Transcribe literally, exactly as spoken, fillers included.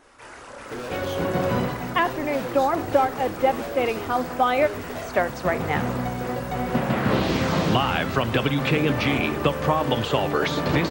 Afternoon storm start a devastating house fire. Starts right now. Live from W K M G, The Problem Solvers. This